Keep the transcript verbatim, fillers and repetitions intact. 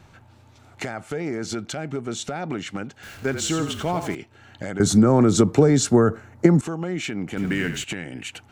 Cafe is a type of establishment that serves coffee and is known as a place where information can be exchanged.